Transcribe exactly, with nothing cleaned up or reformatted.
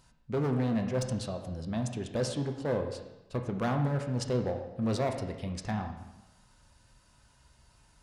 Billy ran and dressed himself in his master's best suit of clothes, took the brown mare from the stable, and was off to the king's town.